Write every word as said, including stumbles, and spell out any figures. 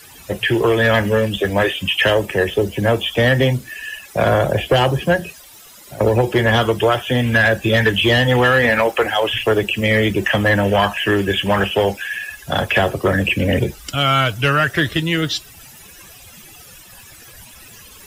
have two early on rooms and licensed childcare. So it's an outstanding uh, establishment. Uh, we're hoping to have a blessing at the end of January, an open house for the community to come in and walk through this wonderful uh, Catholic learning community. Uh, Director, can you explain?